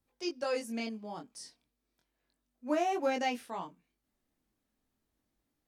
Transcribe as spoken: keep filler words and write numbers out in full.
did those men want? Where were they from?